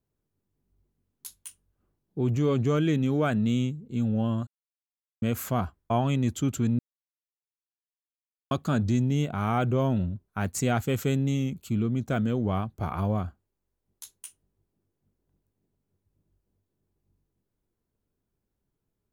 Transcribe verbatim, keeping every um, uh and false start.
Ojú ọjọ́ lè ní wà ní ìwọ̀n mẹ́fà, ọ̀rìn ní tútù ní mọ́kàndínláàádọ́rùn-ún àti afẹ́fẹ́ ní kìlómítà mẹ́wàá per hour.